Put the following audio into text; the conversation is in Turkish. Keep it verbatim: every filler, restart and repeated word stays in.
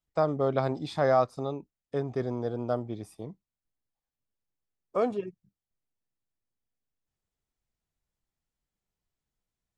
Ben böyle hani iş hayatının en derinlerinden birisiyim. Önce